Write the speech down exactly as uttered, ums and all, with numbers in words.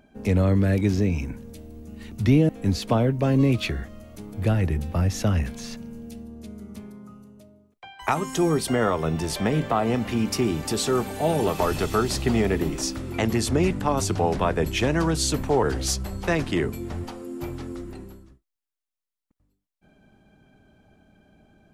in our magazine. D N A inspired by nature, guided by science. Outdoors Maryland is made by M P T to serve all of our diverse communities and is made possible by the generous supporters. Thank you.